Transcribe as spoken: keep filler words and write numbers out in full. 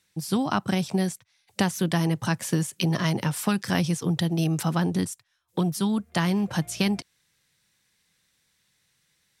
so abrechnest, dass du deine Praxis in ein erfolgreiches Unternehmen verwandelst und so deinen Patienten